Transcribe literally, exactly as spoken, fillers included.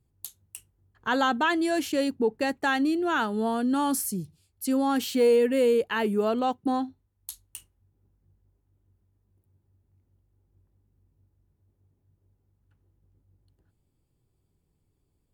Alaba ni ó ṣe ipò kẹta nínú àwọn nọ́ọ̀sì tí wọ́n ṣe eré ayò ọlọ́pọ́n.